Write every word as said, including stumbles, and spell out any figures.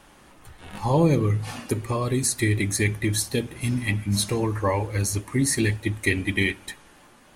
However, the party's state executive stepped in and installed Rao as the pre-selected candidate.